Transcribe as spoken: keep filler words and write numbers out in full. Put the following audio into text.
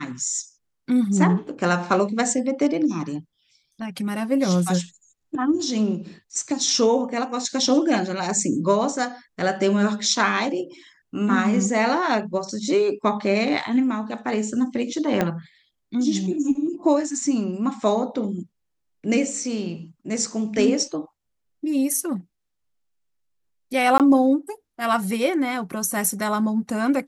Uhum. Certo? Que ela falou que vai ser veterinária. Ah, que maravilhosa. Imagem, esse cachorro, que ela gosta de cachorro grande. Ela, assim, gosta, ela tem um Yorkshire, mas Uhum. ela gosta de qualquer animal que apareça na frente dela. A gente Uhum. pediu uma coisa, assim, uma foto nesse, nesse Sim, contexto. isso. E aí ela monta, ela vê, né, o processo dela montando